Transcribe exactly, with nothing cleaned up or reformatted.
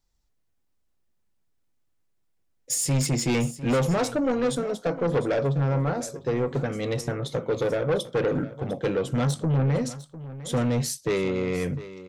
Sí, sí, sí. Los más comunes son los tacos doblados nada más. Te digo que también están los tacos dorados, pero como que los más comunes son este.